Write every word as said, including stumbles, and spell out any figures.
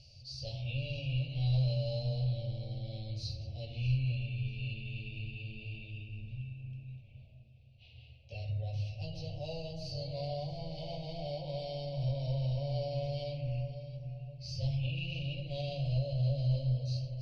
صحيح در رفعت آسمان صحیح